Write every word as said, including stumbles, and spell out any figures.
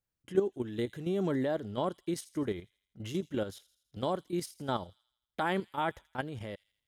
इतल्यो उल्लेखनीय म्हणल्यार नॉर्थ ईस्ट टुडे, जी प्लस, नॉर्थ ईस्ट नाव, टायम आठ आनी हेर.